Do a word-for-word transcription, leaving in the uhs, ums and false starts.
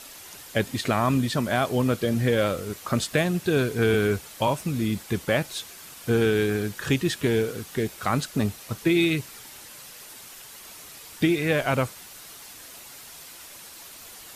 at islam ligesom er under den her konstante øh, offentlige debat, øh, kritiske øh, granskning, og det, det er der